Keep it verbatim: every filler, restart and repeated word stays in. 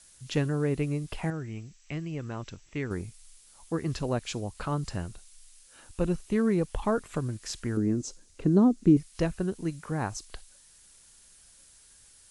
generating and carrying any amount of theory or intellectual content. But a theory apart from experience cannot be definitely grasped.